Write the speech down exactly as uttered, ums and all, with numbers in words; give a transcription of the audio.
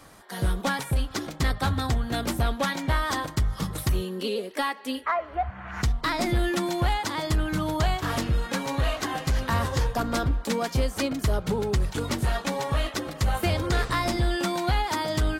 Kalambwasi na kama una msambwanda usiingie kati. Aluluwe aluluwe aluluwe ah, kama mtu wachezi mzabue tumzabue tumzabue. Sema aluluwe aluluwe